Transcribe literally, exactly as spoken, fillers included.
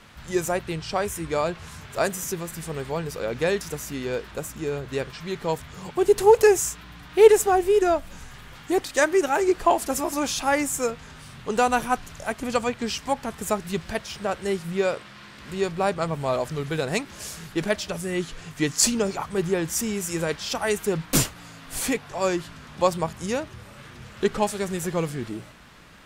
ihr seid denen scheißegal. Das Einzige, was die von euch wollen, ist euer Geld, dass ihr, dass ihr deren Spiel kauft. Und ihr tut es! Jedes Mal wieder! Ihr habt euch M P drei gekauft, das war so scheiße! Und danach hat Activision auf euch gespuckt, hat gesagt, wir patchen das nicht, wir, wir bleiben einfach mal auf null Bildern hängen. Wir patchen das nicht, wir ziehen euch ab mit D L Cs, ihr seid scheiße, pff, fickt euch. Was macht ihr? Ihr kauft euch das nächste Call of Duty.